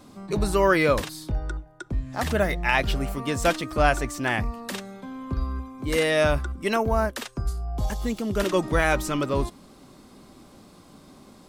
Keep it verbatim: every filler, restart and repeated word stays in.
It was Oreos. How could I actually forget such a classic snack? Yeah, you know what? I think I'm gonna go grab some of those